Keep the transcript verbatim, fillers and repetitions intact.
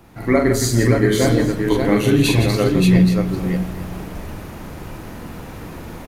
Kulawiec nie dobierzemy, pogrążyli się na zalewie.